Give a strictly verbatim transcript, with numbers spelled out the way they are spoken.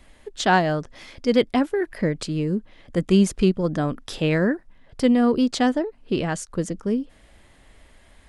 Child, did it ever occur to you that these people don't care to know each other? He asked quizzically.